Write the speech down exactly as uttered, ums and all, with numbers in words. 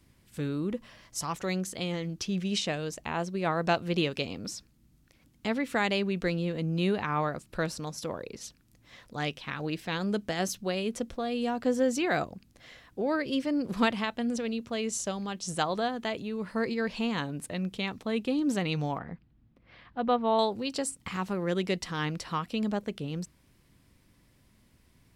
food, soft drinks, and T V shows as we are about video games. Every Friday, we bring you a new hour of personal stories, like how we found the best way to play Yakuza Zero, or even what happens when you play so much Zelda that you hurt your hands and can't play games anymore. Above all, we just have a really good time talking about the games